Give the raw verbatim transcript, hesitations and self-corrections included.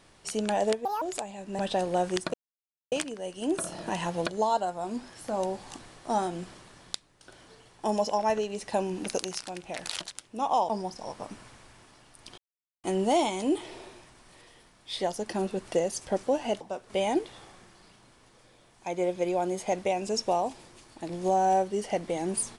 If you've seen my other videos, I have how much I love these baby leggings. I have a lot of them, so um, almost all my babies come with at least one pair. Not all, almost all of them. And then she also comes with this purple headband. I did a video on these headbands as well. I love these headbands.